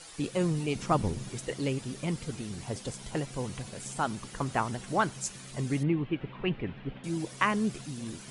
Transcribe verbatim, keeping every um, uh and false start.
The only trouble is that Lady Enterdean has just telephoned to her son to come down at once and renew his acquaintance with you and Eve.